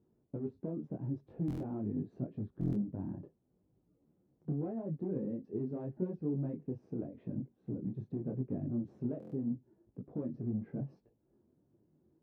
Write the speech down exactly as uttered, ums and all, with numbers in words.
a response that has two values, such as good and bad. The way I do it is I first of all make this selection. So let me just do that again. I'm selecting the points of interest.